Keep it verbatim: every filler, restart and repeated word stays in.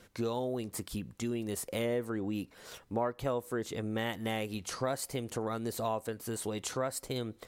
going to keep doing this every week. Mark Helfrich and Matt Nagy trust him to run this offense this way. Trust him